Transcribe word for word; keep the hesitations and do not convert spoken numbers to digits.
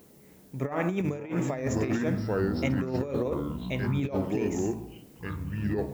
Brani Marine Fire Station, Marine Fire Station, Andover Road, and Wheelock Place. Road and Wheelock